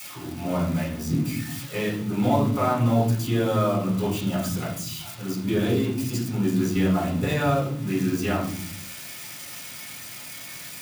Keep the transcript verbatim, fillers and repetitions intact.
Моя нейн език, е да мога да правя много такива наточени абстракции. Разбирай, искам да изразя една идея, да изразя